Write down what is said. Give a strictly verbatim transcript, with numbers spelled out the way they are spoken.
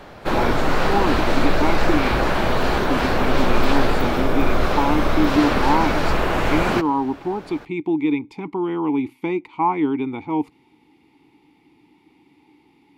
And there are reports of people getting temporarily fake hired in the health